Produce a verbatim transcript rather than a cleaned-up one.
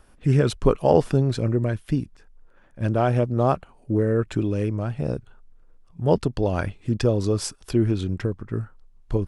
He has put all things under my feet, and I have not where to lay my head. Multiply, he tells us through his interpreter,